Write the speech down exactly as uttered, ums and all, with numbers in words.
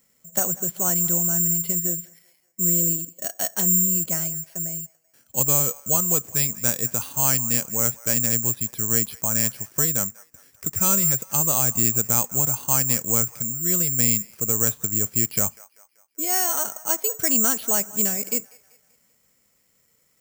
that was the sliding door moment in terms of really a, a new game for me. Although one would think that it's a high net worth that enables you to reach financial freedom, Kokanee has other ideas about what a high net worth can really mean for the rest of your future. Yeah, I think pretty much like, you know, it.